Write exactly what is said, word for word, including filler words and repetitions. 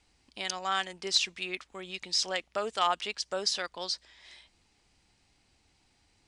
and align and distribute, where you can select both objects, both circles,